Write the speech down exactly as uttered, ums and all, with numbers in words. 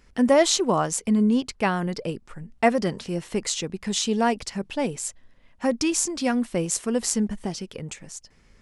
And there she was, in a neat gown and apron, evidently a fixture because she liked her place, her decent young face full of sympathetic interest.